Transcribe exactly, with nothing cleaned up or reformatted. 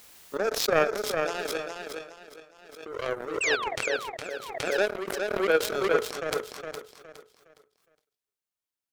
Let's uh, dive into our real confession, and then we can